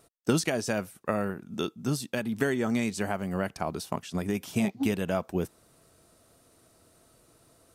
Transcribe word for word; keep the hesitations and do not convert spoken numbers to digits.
those guys have are the, those at a very young age they're having erectile dysfunction. Like they can't get it up with